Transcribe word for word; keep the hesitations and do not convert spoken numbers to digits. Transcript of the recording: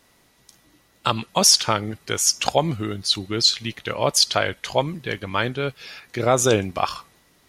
Am Osthang des Tromm-Höhenzuges liegt der Ortsteil Tromm der Gemeinde Grasellenbach.